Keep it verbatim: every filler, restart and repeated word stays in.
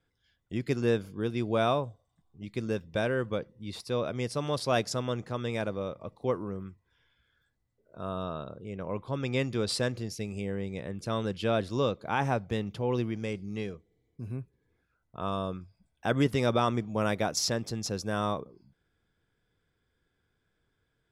You could live really well. You could live better, but you still, I mean, it's almost like someone coming out of a, a courtroom, uh, you know, or coming into a sentencing hearing and telling the judge, look, I have been totally remade new. Mm-hmm. Um, everything about me when I got sentenced has now